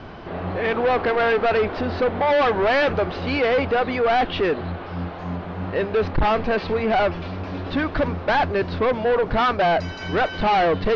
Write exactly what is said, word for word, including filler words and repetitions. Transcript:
And welcome everybody to some more random C A W action. In this contest we have two combatants from Mortal Kombat, Reptile taking